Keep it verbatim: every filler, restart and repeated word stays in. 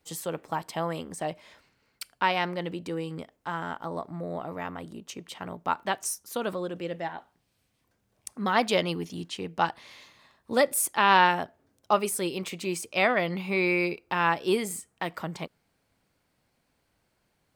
just sort of plateauing. So I am going to be doing uh, a lot more around my YouTube channel, but that's sort of a little bit about my journey with YouTube. But let's uh, obviously introduce Erin, who uh, is a content